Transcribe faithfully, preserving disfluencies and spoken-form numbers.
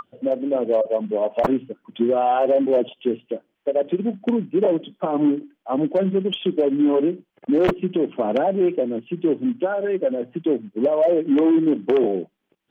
nakunaka vakamboafarisa kuti varambe vachitesta. Saka tiri kukurudzira kuti pamwe hamukwanise kusvika nyore newe city of Harare kana city of Mutare kana city of Bulawayo iwe une boho.